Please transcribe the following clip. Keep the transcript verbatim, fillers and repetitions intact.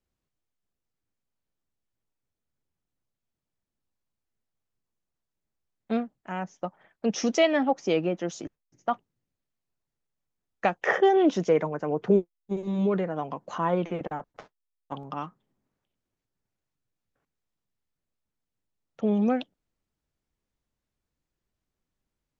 응, 알았어. 그럼 주제는 혹시 얘기해 줄 수 있어? 그러니까 큰 주제 이런 거잖아. 뭐 동물이라던가 과일이라던가. 동물?